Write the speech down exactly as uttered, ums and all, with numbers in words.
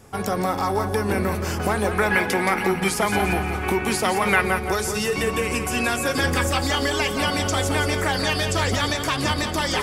Antama awade me no wane bremen to ma obusa momo kobusa wonana bosi ye de de itina se me kasa me me like me me choice me me cry me me try me me come me me toy